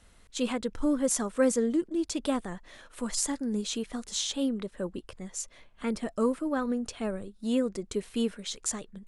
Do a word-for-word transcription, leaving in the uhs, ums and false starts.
She had to pull herself resolutely together, for suddenly she felt ashamed of her weakness, and her overwhelming terror yielded to feverish excitement.